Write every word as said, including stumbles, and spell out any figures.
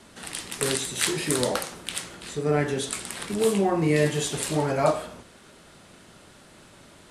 is the sushi roll. So then I just do one more in the end just to form it up.